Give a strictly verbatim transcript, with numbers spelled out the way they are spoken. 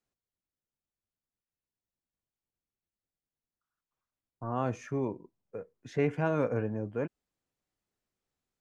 Ha şu e, şey falan öğreniyordu öyle.